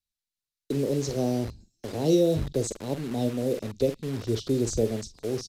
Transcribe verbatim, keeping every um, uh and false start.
in unserer Reihe das Abendmahl neu entdecken. Hier steht es ja ganz groß